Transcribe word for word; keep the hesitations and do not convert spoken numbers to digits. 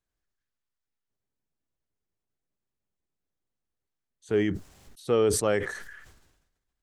So you, so it's like